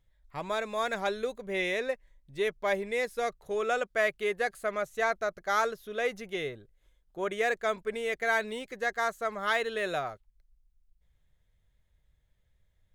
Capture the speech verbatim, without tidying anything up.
हमर मन हल्लुक भेल जे पहिनेसँ खोलल पैकेजक समस्या तत्काल सुलझि गेल। कोरियर कंपनी एकरा नीक जकाँ सम्हारि लेलक।